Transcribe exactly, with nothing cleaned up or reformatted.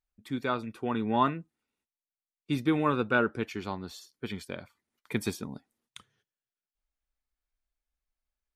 two thousand twenty-one, he's been one of the better pitchers on this pitching staff consistently.